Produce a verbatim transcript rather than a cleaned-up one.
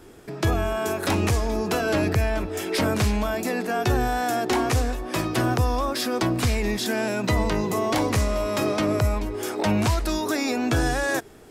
Bakın buldum жаныма кел тағы тағы тағы ұшып келші бұл болым ұмыту қиынды